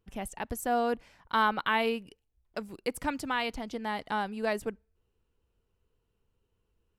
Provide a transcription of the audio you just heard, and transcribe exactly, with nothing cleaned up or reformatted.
podcast episode. Um, I, it's come to my attention that um, you guys would